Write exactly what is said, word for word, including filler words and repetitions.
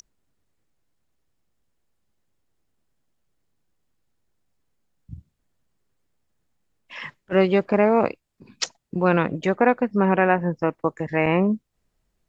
Pero yo creo, bueno, yo creo que es mejor el ascensor porque rehén.